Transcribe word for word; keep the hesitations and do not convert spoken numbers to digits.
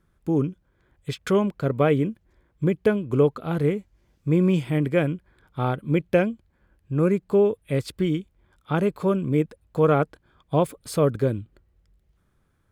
ᱯᱩᱱ. ᱥᱴᱚᱨᱢ ᱠᱟᱨᱵᱟᱭᱤᱱ, ᱢᱤᱫᱴᱟᱝ ᱜᱞᱚᱠ ᱟᱨᱮ ᱢᱤᱢᱤ ᱦᱮᱱᱰᱜᱟᱱ ᱟᱨ ᱢᱤᱫᱴᱟᱝ ᱱᱚᱨᱤᱱᱠᱳ ᱮᱭᱤᱪ ᱯᱤ ᱟᱨᱮ ᱠᱷᱚᱱ ᱢᱤᱛ ᱠᱚᱨᱟᱛ ᱚᱯᱷ ᱥᱚᱴᱜᱟᱱ ᱾